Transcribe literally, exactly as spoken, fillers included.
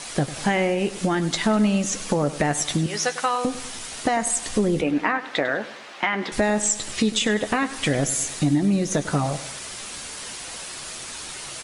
The play won Tonys for Best Musical, Best Leading Actor, and Best Featured Actress in a Musical.